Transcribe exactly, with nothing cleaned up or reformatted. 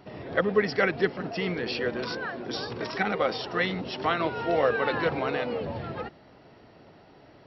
Everybody's got a different team this year. There's, there's, it's kind of a strange Final Four, but a good one. And